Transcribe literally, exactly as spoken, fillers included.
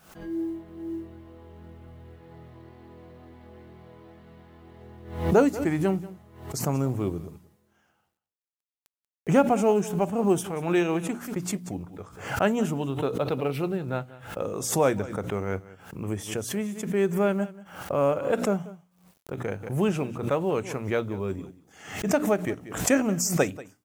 Давайте перейдем к основным выводам. Я, пожалуй, что попробую сформулировать их в пяти пунктах. Они же будут отображены на э, слайдах, которые вы сейчас видите перед вами. Э, это такая выжимка того, о чем я говорил. Итак, во-первых, термин «state».